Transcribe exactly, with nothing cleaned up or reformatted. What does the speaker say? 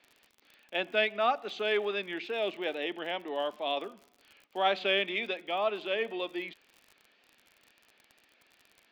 And think not to say within yourselves, we had Abraham to our father. For I say unto you that God is able of these